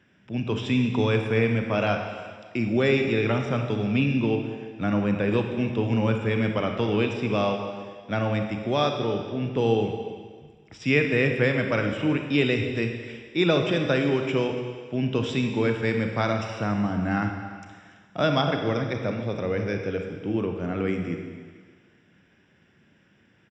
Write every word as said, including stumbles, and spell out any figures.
punto cinco F M para Higüey y el Gran Santo Domingo, la noventa y dos punto uno F M para todo el Cibao, la noventa y cuatro punto siete F M para el sur y el este y la ochenta y ocho punto cinco F M para Samaná. Además, recuerden que estamos a través de Telefuturo, Canal veinte.